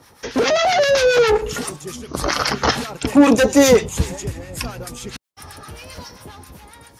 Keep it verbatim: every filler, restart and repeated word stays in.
Kurde ty!